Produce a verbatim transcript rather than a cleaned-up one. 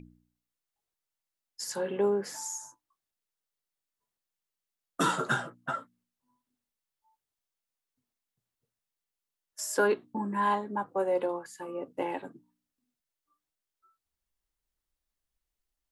Soy luz. Soy un alma poderosa y eterna.